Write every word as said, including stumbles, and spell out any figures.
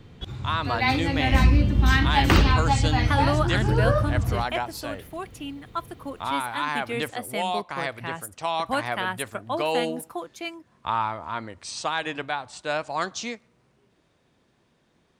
I'm a new man. I am a person Hello that's different and welcome after to I got episode saved. fourteen of the Coaches I, and I Leaders Assemble podcast. I have a different talk. I have a different for all goal. Things coaching. I, I'm excited about stuff, aren't you?